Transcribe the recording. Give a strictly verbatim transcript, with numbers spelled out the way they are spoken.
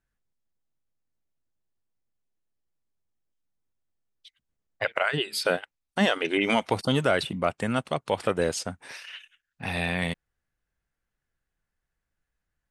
É pra isso, é. Aí, amigo, e uma oportunidade, batendo na tua porta dessa.